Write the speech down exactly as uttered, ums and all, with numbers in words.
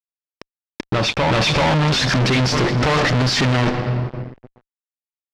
Las Palmas contains the Parque Nacional